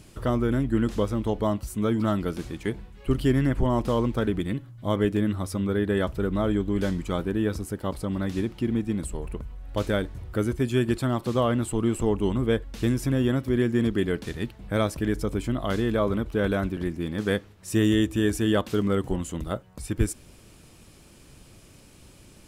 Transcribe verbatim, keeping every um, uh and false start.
Bakanlığının günlük basın toplantısında Yunan gazeteci, Türkiye'nin F on altı alım talebinin A B D'nin hasımlarıyla yaptırımlar yoluyla mücadele yasası kapsamına girip girmediğini sordu. Patel, gazeteciye geçen haftada aynı soruyu sorduğunu ve kendisine yanıt verildiğini belirterek her askeri satışın ayrı ele alınıp değerlendirildiğini ve C I A T S A yaptırımları konusunda spesifik